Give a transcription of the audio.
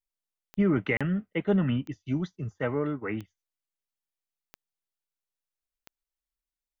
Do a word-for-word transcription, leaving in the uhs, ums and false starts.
Here again, economy is used in several ways.